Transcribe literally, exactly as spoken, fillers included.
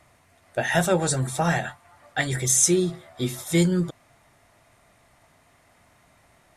The heather was on fire, and you could see a thin black